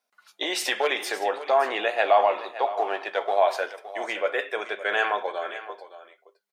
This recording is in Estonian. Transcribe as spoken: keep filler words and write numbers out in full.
Eesti politsei poolt Taani lehel avaldatud dokumentide kohaselt juhivad ettevõtet Venemaa kodanikud.